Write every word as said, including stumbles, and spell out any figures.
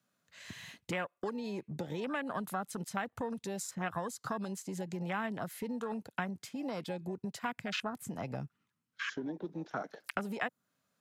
der Uni Bremen und war zum Zeitpunkt des Herauskommens dieser genialen Erfindung ein Teenager. Guten Tag, Herr Schwarzenegger. Schönen guten Tag. Also wie alt